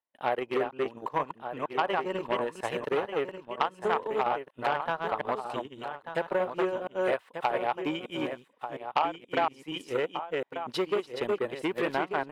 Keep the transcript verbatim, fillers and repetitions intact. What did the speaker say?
ᱟᱨᱮᱜᱮᱞ ᱯᱩᱱ ᱠᱷᱚᱱ ᱟᱨᱮᱜᱮᱞ ᱢᱚᱬᱮ ᱥᱟᱹᱦᱤᱛ ᱨᱮ ᱟᱱᱫᱷᱨᱟ ᱟᱨ Tata Kamsky ᱦᱮᱯᱨᱟᱣᱤᱭᱟᱹ F I D E R E ᱥᱤ ᱮ ᱡᱮᱜᱮᱫ ᱪᱟᱢᱯᱤᱭᱚᱱᱥᱤᱯ ᱨᱮᱱᱟᱜ